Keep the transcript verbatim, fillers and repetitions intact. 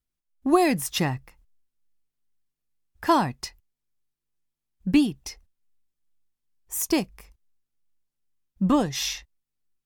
Words check. Cart, beat, stick, bush.